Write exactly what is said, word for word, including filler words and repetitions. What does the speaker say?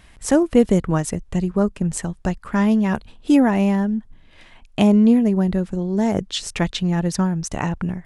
So vivid was it that he woke himself by crying out, "Here I am!" and nearly went over the ledge, stretching out his arms to Abner.